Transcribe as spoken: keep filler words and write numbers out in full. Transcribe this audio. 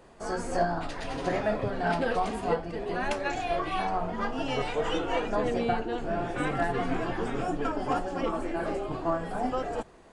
С времето на консулатите, но все пак сега трябва да го разкажа спокойно.